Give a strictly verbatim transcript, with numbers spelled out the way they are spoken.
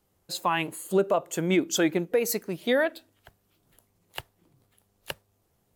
satisfying flip up to mute. So you can basically hear it.